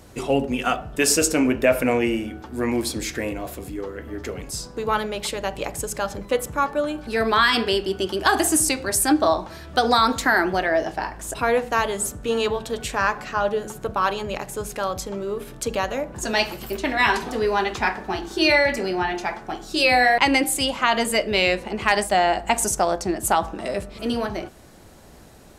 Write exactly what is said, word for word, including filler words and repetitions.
hold me up. This system would definitely remove some strain off of your, your joints. We want to make sure that the exoskeleton fits properly. Your mind may be thinking, oh, this is super simple, but long term, what are the effects? Part of that is being able to track how does the body and the exoskeleton move together. So Mike, if you can turn around, do we want to track a point here? Do we want to track a point here? And then see how does it move and how does the exoskeleton itself move? And you want to